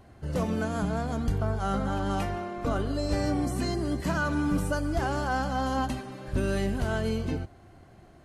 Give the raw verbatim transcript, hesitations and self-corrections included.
จมน้ำตาก่อนลืมสิ้นคำสัญญาเคยให้